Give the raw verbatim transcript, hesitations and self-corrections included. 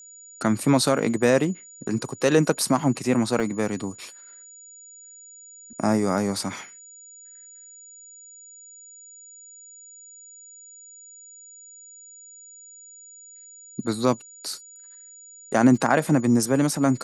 كان في مسار اجباري. انت كنت قايل لي انت بتسمعهم كتير، مسار اجباري دول. ايوه ايوه صح. بالظبط. يعني انت عارف، انا بالنسبه لي مثلا